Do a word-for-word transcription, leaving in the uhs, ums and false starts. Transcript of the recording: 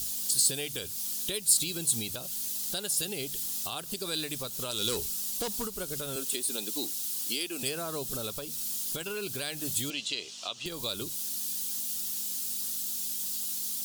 senator Ted Stevens మీద తన senate ఆర్థిక వెల్లడి పత్రాలలో తప్పుడు ప్రకటనలు చేసినందుకు ఏడు నేరారోపణలపై ఫెడరల్ గ్రాండ్ జ్యూరీచే అభియోగాలు